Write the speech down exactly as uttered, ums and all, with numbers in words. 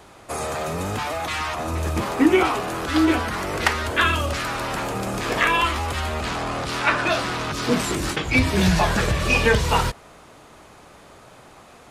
No! No! Ow! Ow! Ow! Eat your fucker! Eat your fucker!